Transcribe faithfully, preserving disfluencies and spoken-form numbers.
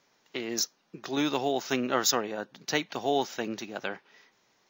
is glue the whole thing, or sorry, uh, tape the whole thing together